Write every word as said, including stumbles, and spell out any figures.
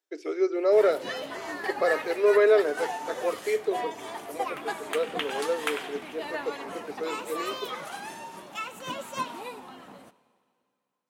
episodios de una hora, que para hacer novela la neta está cortito, porque estamos acostumbrados a novelas de trescientos, cuatrocientos episodios, diez minutos.